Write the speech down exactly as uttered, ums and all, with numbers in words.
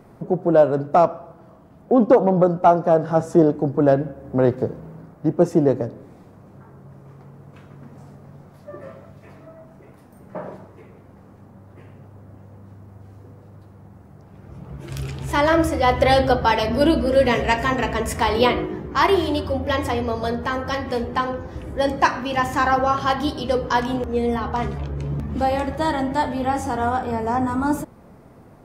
kumpulan rentap untuk membentangkan hasil kumpulan mereka. Dipersilakan. Salam sejahtera kepada guru-guru dan rakan-rakan sekalian. Hari ini kumpulan saya membentangkan tentang rentak Wira Sarawak Hagi Hidup Agi Nyelapan. Biodata rentak Wira Sarawak ialah nama